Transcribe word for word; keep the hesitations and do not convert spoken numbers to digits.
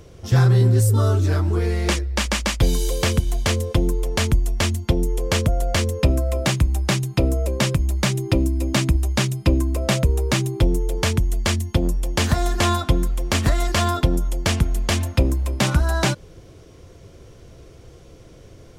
Jam in the small jam way.